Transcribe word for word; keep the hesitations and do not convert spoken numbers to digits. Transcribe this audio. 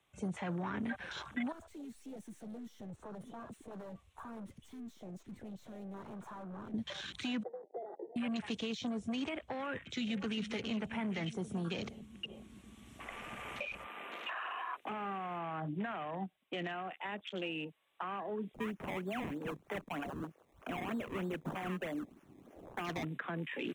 in Taiwan. What do you see as a solution for the for the current tensions between China and Taiwan? Do you believe that unification is needed, or do you believe that independence is needed? Uh, no. You know, actually, R O C Taiwan is different and independent sovereign country.